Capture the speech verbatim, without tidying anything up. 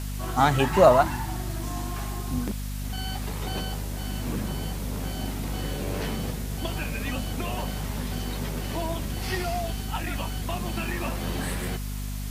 ආ හිතුවා.